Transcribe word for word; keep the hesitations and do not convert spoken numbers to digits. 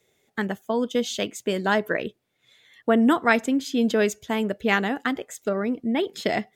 and the Folger Shakespeare Library. When not writing, she enjoys playing the piano and exploring nature.